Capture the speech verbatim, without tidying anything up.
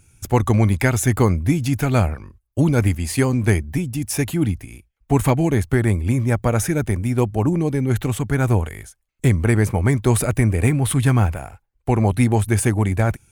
por comunicarse con DigitAlarm, una división de Digit Security. Por favor, espere en línea para ser atendido por uno de nuestros operadores. En breves momentos atenderemos su llamada. Por motivos de seguridad